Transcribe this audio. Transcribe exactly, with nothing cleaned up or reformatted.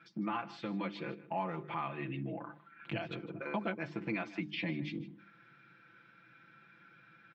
not so much an autopilot anymore. Gotcha. So that, okay. That's the thing I see changing.